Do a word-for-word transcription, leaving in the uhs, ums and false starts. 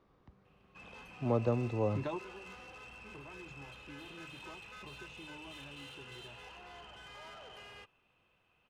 Мадам два. Gaur egun, organismo zibernetikoak protesi moduan erabiltzen dira.